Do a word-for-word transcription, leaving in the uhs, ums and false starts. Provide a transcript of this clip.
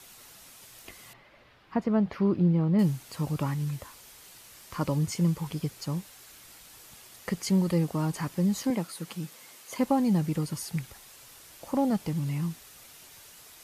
하지만 두 인연은 적어도 아닙니다. 다 넘치는 복이겠죠. 그 친구들과 잡은 술 약속이 세 번이나 미뤄졌습니다. 코로나 때문에요.